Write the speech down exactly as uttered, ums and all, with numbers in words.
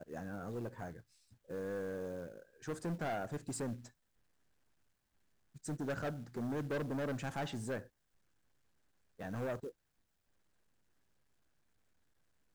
يعني انا اقول لك حاجه. آه، شفت انت خمسين سنت؟ خمسين سنت ده خد كميه ضرب نار مش عارف عايش ازاي. يعني هو